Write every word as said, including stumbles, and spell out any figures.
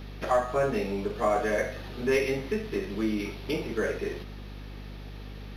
are funding the project, they insisted we integrate it.